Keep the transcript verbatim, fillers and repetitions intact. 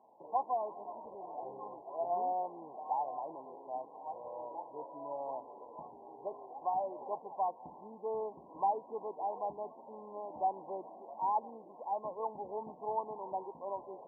Hvorfor er det ikke det? Der er en anden plads. Mit sechs zwei Doppelpass Siegel. Maike wird einmal netzen, dann wird Ali sich einmal irgendwo rumturnen und dann gibt es auch noch den